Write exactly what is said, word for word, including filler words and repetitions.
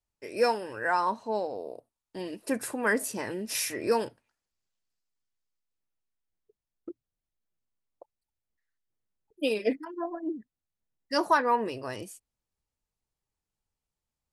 用，然后嗯，就出门前使用。女生都会跟化妆没关系。